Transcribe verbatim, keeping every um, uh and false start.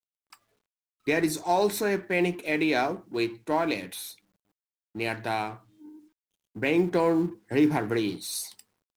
There is also a picnic area with toilets near the Barrington River Bridge.